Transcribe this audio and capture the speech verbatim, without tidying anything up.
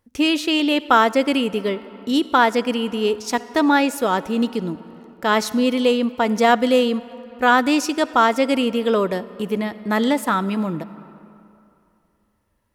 മധ്യേഷ്യയിലെ പാചകരീതികൾ ഈ പാചകരീതിയെ ശക്തമായി സ്വാധീനിക്കുന്നു. കാശ്മീരിലെയും പഞ്ചാബിലെയും പ്രാദേശിക പാചകരീതികളോട് ഇതിന് നല്ല സാമ്യമുണ്ട്.